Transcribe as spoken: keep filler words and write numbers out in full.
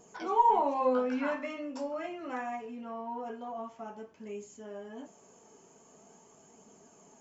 No, you have been going like, you know, a lot of other places.